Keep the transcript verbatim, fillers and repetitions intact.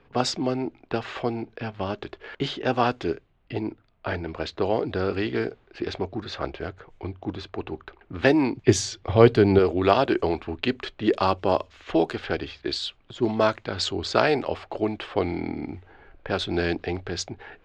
was man davon erwartet. Ich erwarte in einem Restaurant in der Regel zuerst mal gutes Handwerk und gutes Produkt. Wenn es heute eine Roulade irgendwo gibt, die aber vorgefertigt ist, so mag das so sein aufgrund von personellen Engpässen,